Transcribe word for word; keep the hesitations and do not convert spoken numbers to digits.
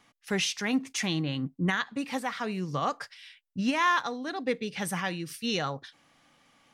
for strength training, not because of how you look. Yeah, a little bit because of how you feel.